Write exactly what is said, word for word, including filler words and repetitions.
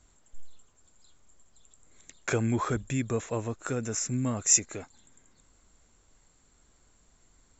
кому хабибов авокадос максика